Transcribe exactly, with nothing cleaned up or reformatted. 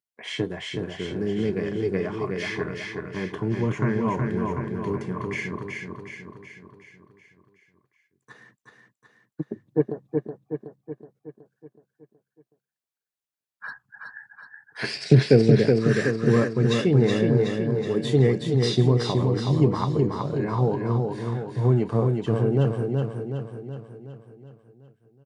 是的，是的，是的，那那个那个也好吃，哎，铜锅涮肉不都挺好吃的。是我的，我我去年我去年去年期末考了一马一马的，然后然后然后我女朋友就是那那那那那那。